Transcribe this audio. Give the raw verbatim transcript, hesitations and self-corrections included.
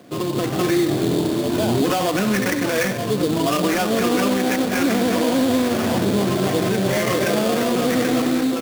Udava velmi pekné, alebo jazdil veľmi pekné.